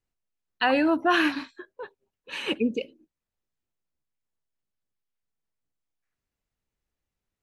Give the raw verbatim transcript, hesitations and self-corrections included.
ايوه فعلا. انت